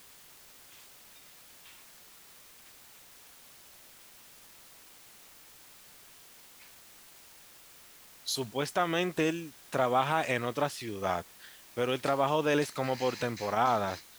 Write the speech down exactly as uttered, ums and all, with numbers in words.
Supuestamente él trabaja en otra ciudad, pero el trabajo de él es como por temporadas.